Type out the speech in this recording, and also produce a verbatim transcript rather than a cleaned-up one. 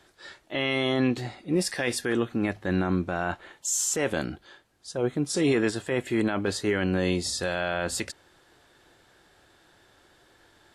and in this case we're looking at the number seven. So we can see here there's a fair few numbers here in these uh, six